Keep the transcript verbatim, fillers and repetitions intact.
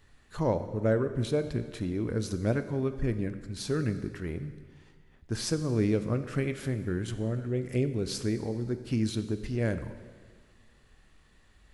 Call what I represented to you as the medical opinion concerning the dream, the simile of untrained fingers wandering aimlessly over the keys of the piano.